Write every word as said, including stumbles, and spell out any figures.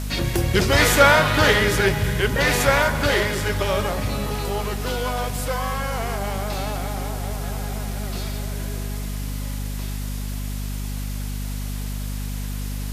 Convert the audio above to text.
It may sound crazy, it may sound crazy, but I wanna go outside.